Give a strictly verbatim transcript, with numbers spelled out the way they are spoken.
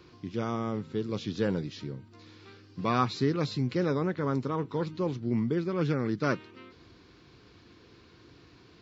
i ja han fet la sisena edició. Va ser la cinquena dona que va entrar al cos dels bombers de la Generalitat.